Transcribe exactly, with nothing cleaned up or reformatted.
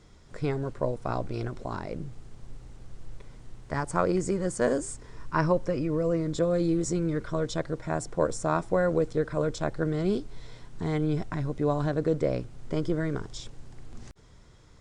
camera profile being applied. That's how easy this is. I hope that you really enjoy using your Color Checker Passport software with your Color Checker Mini, and I hope you all have a good day. Thank you very much.